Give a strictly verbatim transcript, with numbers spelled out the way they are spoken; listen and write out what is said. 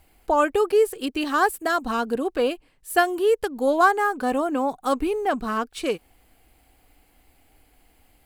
Portuguese ઇતિહાસના ભાગ રૂપે, સંગીત ગોવાના ઘરોનો અભિન્ન ભાગ છે.